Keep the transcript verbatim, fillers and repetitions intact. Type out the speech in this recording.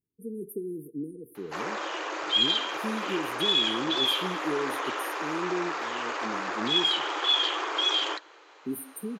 Imaginative metaphor, what he is doing is he is expanding our imagination. He's taking